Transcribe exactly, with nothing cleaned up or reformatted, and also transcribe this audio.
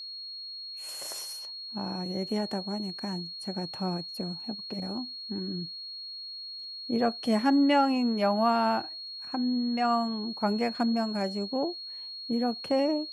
아, 예리하다고 하니까 제가 더 좀 해볼게요. 음, 이렇게 한 명인 영화, 한 명, 관객 한 명 가지고 이렇게